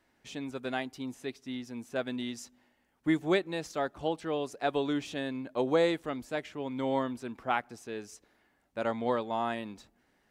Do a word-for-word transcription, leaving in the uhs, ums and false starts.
of the nineteen sixties and seventies, we've witnessed our culture's evolution away from sexual norms and practices that are more aligned